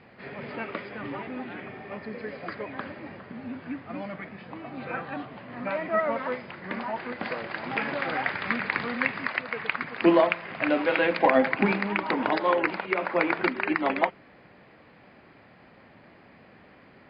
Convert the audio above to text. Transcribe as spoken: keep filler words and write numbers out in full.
Stand up, stand up. One, two, three, let's go. I don't want to break your shot. Now you can cooperate. You can cooperate. We're making sure that the people... Pull up and I'm going for our queen from Hello, Hiya, Kwai, from Inamot.